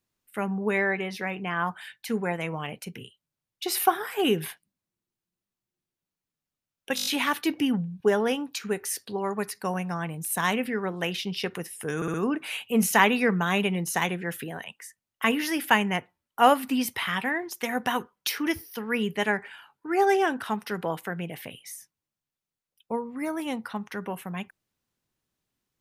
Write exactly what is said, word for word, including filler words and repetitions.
from where it is right now to where they want it to be. Just five. But you have to be willing to explore what's going on inside of your relationship with food, inside of your mind, and inside of your feelings. I usually find that of these patterns, there are about two to three that are really uncomfortable for me to face or really uncomfortable for my